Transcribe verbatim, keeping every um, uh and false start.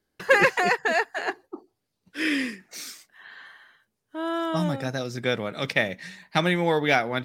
Oh my god, that was a good one. Okay, how many more we got? One,